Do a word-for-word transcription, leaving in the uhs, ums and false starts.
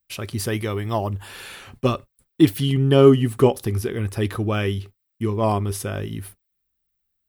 like you say, going on. But if you know you've got things that are going to take away your armor save,